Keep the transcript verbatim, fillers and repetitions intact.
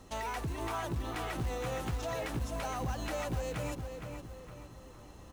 I do, I do, yeah. Mister Wale, baby.